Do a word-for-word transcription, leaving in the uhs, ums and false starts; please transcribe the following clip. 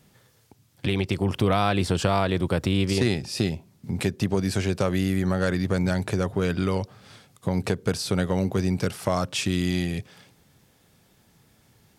Limiti culturali, sociali, educativi? Sì, sì, in che tipo di società vivi, magari dipende anche da quello, con che persone comunque ti interfacci.